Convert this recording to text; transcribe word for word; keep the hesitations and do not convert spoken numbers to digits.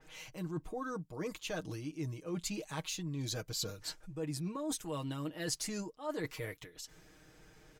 and reporter Brink Chetley in the O T Action News episodes. But he's most well known as two other characters.